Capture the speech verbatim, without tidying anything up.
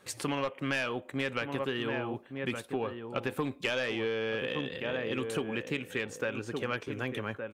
som man har varit med och medverkat i och, och byggt på. Att det funkar är ju, det funkar är ju en otrolig tillfredsställelse, kan jag verkligen tänka mig.